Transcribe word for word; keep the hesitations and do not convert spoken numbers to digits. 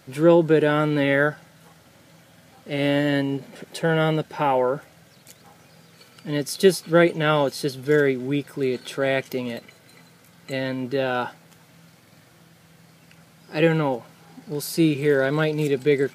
drill bit on there and turn on the power. And it's just, right now, it's just very weakly attracting it. And uh, I don't know. We'll see here. I might need a bigger